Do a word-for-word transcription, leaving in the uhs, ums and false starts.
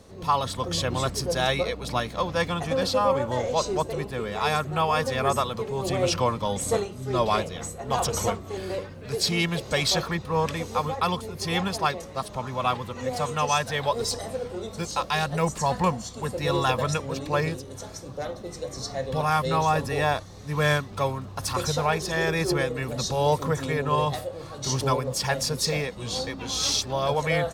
Palace looked similar today. It was like, oh, they're going to do this, are we? Well, what what do we do here? I had no idea how that Liverpool team was scoring goals. No idea. Not a clue. The team is basically broadly... I, was, I looked at the team and it's like, that's probably what I would have picked. I have no idea what this... this I had no problem with the eleven that was played. But I have no idea. They weren't going attacking the right area. They weren't moving the ball quickly enough. There was no intensity. It was it was slow. I mean,